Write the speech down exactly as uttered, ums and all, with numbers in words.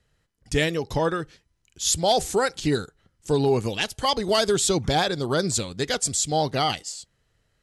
Daniel Carter, small front here for Louisville. That's probably why they're so bad in the red zone. They got some small guys.